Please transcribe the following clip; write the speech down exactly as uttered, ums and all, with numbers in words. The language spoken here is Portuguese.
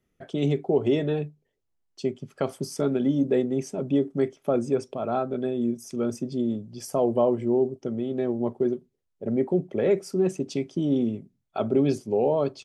a quem recorrer, né? Tinha que ficar fuçando ali, daí nem sabia como é que fazia as paradas, né? E esse lance de, de salvar o jogo também, né? Uma coisa. Era meio complexo, né? Você tinha que abrir um slot,